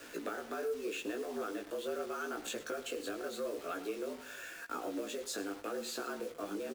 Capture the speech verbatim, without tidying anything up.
Barbaru již nemohla nepozorována překročit zamrzlou hladinu a obořit se na palisády ohněm